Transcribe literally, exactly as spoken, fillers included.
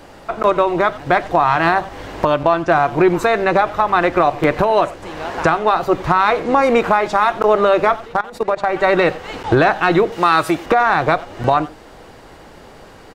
โนดมครับแบ็คขวานะเปิดบอลจากริมเส้นนะครับเข้ามาในกรอบเขตโทษจังหวะสุดท้ายไม่มีใครชาร์จโดนเลยครับทั้งสุภชัยใจเด็ดและอายุมาซิก้าครับบอล